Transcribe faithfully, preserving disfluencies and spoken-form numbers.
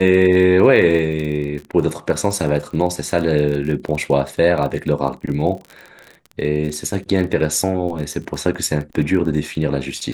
Et ouais, pour d'autres personnes, ça va être non, c'est ça le, le bon choix à faire avec leur argument. Et c'est ça qui est intéressant et c'est pour ça que c'est un peu dur de définir la justice.